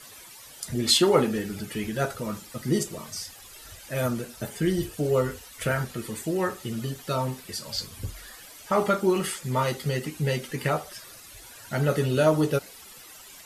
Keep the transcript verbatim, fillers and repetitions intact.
will surely be able to trigger that card at least once. And a three four trample for four in beatdown is awesome. Howlpack Wolf might make, make the cut. I'm not in love with that